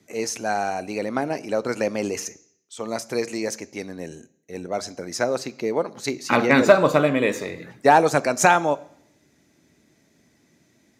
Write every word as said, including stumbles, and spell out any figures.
es la liga alemana y la otra es la M L S. Son las tres ligas que tienen el, el V A R centralizado, así que bueno, pues sí. Si alcanzamos el, a la M L S. Ya los alcanzamos.